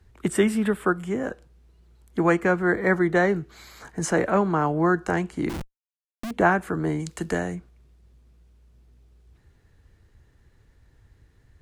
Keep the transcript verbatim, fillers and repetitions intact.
It's easy to forget. You wake up every day and say, oh my word, thank you. You died for me today.